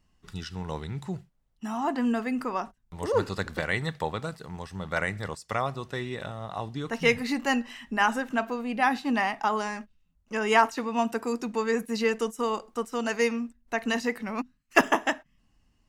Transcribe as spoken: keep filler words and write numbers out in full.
Knižnú novinku? No, idem novinkovat. Môžeme to tak verejne povedať? Môžeme verejne rozprávať o tej uh, audioknihe? Tak jakože ten název napovídá, že ne, ale já třeba mám takovou tu pověst, že to co, to, co nevím, tak neřeknu.